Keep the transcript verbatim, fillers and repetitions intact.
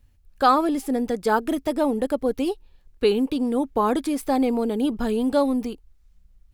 కావలసినంత జాగ్రత్తగా ఉండకపోతే పెయింటింగ్ను పాడు చేస్తానేమోనని భయంగా ఉంది.